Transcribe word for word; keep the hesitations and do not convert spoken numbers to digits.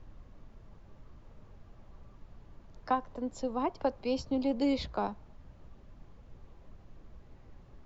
как танцевать под песню ледышка